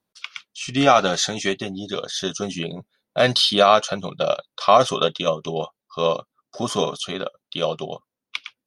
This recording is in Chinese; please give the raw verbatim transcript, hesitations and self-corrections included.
叙利亚的神学奠基者是遵循安提阿传统的塔尔索的狄奥多和普索崔的狄奥多。